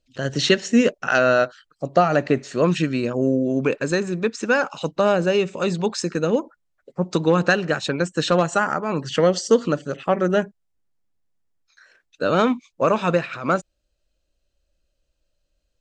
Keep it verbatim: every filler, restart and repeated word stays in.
بتاعت الشيبسي آه، احطها على كتفي وامشي بيها، وازايز البيبسي بقى احطها زي في ايس بوكس كده اهو، احط جواها تلج عشان الناس تشربها ساقعه بقى، ما تشربهاش سخنه في الحر ده. تمام، واروح ابيعها مثلا.